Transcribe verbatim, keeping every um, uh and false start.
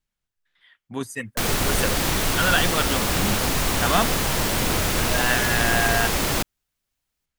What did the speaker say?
بص انت بص يا باشا، انا لعيب ارجنتيني، تمام. آه